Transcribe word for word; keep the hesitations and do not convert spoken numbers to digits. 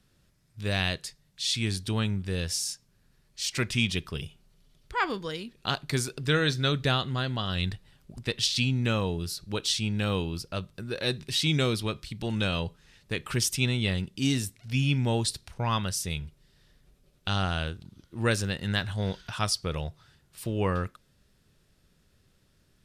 that she is doing this strategically. Probably. Because uh, there is no doubt in my mind that she knows what she knows. Uh, uh, she knows what people know, that Cristina Yang is the most promising uh, resident in that whole hospital for